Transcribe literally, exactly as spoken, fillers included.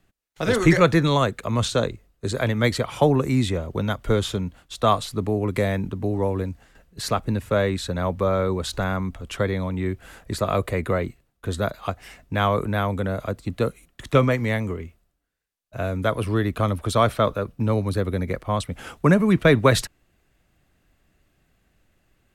I think people get... I didn't like, I must say, and it makes it a whole lot easier when that person starts the ball again, the ball rolling, slap in the face, an elbow, a stamp, a treading on you. It's like, okay, great, because that I, now now I'm gonna I, you don't don't make me angry. Um, that was really kind of because I felt that no one was ever going to get past me. Whenever we played West